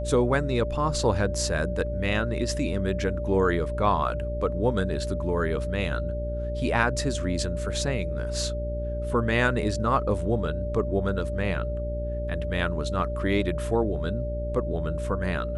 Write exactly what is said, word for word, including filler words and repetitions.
So when the apostle had said that man is the image and glory of God, but woman is the glory of man, he adds his reason for saying this. For man is not of woman, but woman of man. And man was not created for woman, but woman for man.